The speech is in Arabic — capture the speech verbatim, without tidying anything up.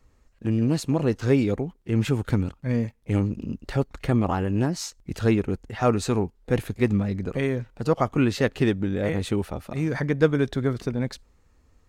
لأن الناس مرة يتغيروا يوم يشوفوا كاميرا. إيه. يوم تحط كاميرا على الناس يتغيروا، يحاولوا يصيروا بيرفكت قد ما يقدروا. إيه. أتوقع كل شيء كذا باللي إيه. يشوفها. ف... إيه حق الدبل تو give it to the next